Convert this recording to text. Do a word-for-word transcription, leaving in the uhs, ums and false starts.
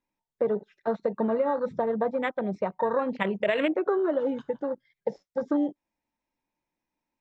Pero a usted cómo le va a gustar el vallenato, no sea corroncha, literalmente como lo dijiste tú. Esto es un